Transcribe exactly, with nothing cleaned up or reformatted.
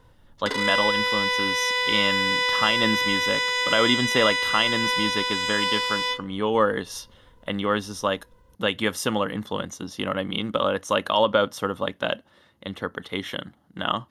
like metal influences in Tynan's music, but I would even say like Tynan's music is very different from yours, and yours is like like you have similar influences, you know what I mean? But it's like all about sort of like that interpretation. No?